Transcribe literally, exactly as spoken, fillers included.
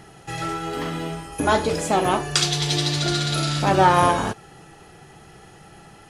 magic sarap para